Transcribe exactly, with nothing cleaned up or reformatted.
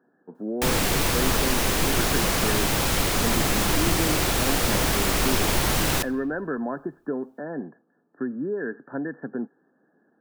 of war, inflation, interest rates, can be confusing and counterintuitive. And remember, markets don't end. For years, pundits have been